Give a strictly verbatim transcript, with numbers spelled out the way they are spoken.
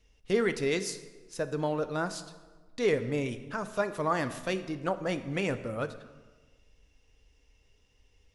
"Here it is," said the mole at last. "Dear me, how thankful I am fate did not make me a bird."